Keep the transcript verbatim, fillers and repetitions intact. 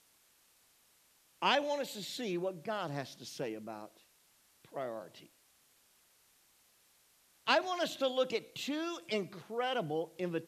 I want us to see what God has to say about priority. I want us to look at two incredible invitations